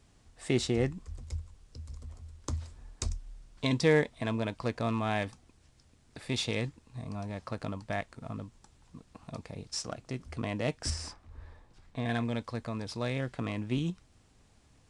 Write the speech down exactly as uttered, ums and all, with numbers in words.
fish head. Enter, and I'm gonna click on my fish head. Hang on, I gotta click on the back on the okay, it's selected. Command X, and I'm gonna click on this layer. Command V,